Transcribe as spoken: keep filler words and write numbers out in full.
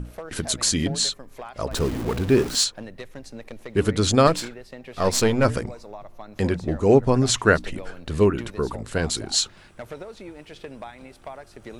If it succeeds, I'll tell you what it is. If it does not, I'll say nothing, and it will go up on the scrap heap devoted to broken fancies. Now, for those of you interested in buying these products, if you